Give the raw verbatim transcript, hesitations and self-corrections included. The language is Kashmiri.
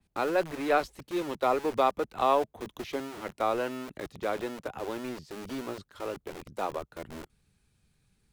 الگ ریاستہٕ کہِ مُطالبہٕ باپتھ آو خۄدکشین، ہڑتالن، احتجاجن تہٕ عوٲمی زِنٛدگی منٛز خلل پینُک داواہ کرنہٕ۔